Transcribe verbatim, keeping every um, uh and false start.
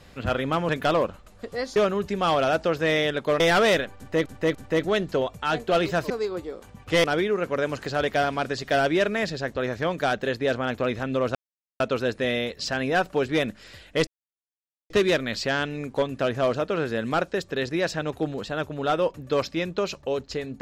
Nos arrimamos en calor. Es... En última hora, datos del coronavirus. Eh, a ver, te, te, te cuento, actualización. Digo yo. Que el coronavirus, recordemos que sale cada martes y cada viernes, esa actualización, cada tres días van actualizando los datos desde Sanidad. Pues bien, este viernes se han contabilizado los datos desde el martes, tres días se han, acum- se han acumulado doscientos ochenta